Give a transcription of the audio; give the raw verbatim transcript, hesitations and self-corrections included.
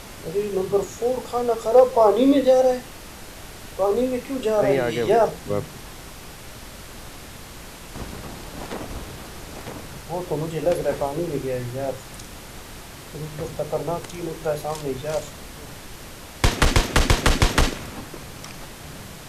अरे number four खाना खराब पानी में जा रहा है, पानी में क्यों जा रहा है यार? वो तो मुझे लग रहा है पानी में गया है यार, तो खतरनाक चीज होता है सामने यार।